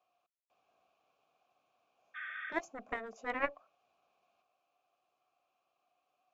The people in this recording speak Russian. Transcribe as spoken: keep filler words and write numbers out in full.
Песня про ветерок.